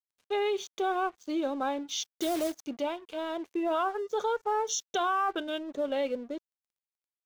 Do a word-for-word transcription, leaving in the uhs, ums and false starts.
Ich darf Sie um ein stilles Gedenken für unsere verstorbenen Kollegen bitten.